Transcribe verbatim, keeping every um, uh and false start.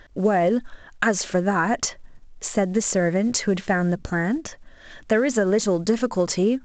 "Well, as for that," said the servant who had found the plant, "there is a little difficulty.